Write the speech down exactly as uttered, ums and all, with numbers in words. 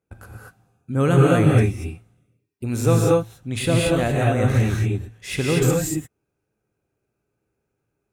מעולם לא הייתי. עם זאת, נשארתי האדם היחיד שלא הפסיק